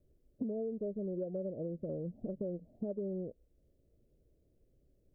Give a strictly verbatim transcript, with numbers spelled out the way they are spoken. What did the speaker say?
more than social media, more than anything, I think having